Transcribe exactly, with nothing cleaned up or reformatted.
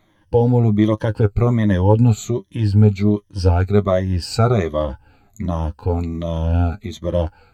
pomolu bilo kakve promjene u odnosu između Zagreba i Sarajeva nakon uh, izbora